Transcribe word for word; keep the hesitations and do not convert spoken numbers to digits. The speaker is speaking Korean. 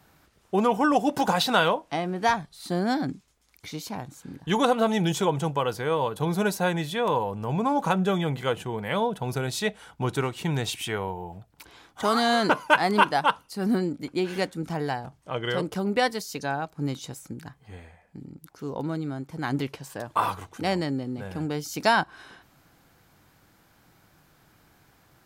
오늘 홀로 호프 가시나요? 아닙니다. 저는 그렇지 않습니다. 육오삼삼 님 눈치가 엄청 빠르세요. 정선혜 사연이죠. 너무너무 감정 연기가 좋으네요. 정선혜 씨 모쪼록 힘내십시오. 저는 아닙니다. 저는 얘기가 좀 달라요. 아, 그래요? 전 경비 아저씨가 보내주셨습니다. 예. 음, 그 어머님한테는 안 들켰어요. 아, 그렇군요. 네네네네. 네. 경비 아저씨가